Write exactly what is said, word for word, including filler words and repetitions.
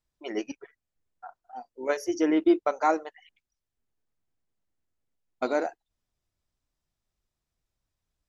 मिलेगी। वैसी जलेबी बंगाल में नहीं। अगर